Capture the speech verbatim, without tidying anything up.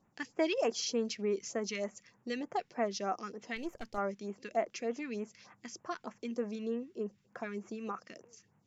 A steady exchange rate suggests limited pressure on the Chinese authorities to add treasuries as part of intervening in currency markets.